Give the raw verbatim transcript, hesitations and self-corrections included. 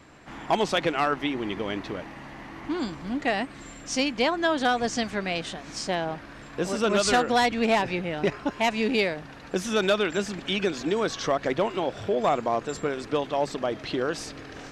Almost like an R V when you go into it. Hmm, okay. See, Dale knows all this information, so this we're, is another, we're so glad we have you here. Yeah. Have you here. This is another, this is Egan's newest truck. I don't know a whole lot about this, but it was built also by Pierce.